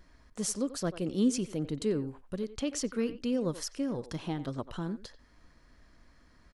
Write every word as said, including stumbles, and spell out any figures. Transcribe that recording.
This looks like an easy thing to do, but it takes a great deal of skill to handle a punt.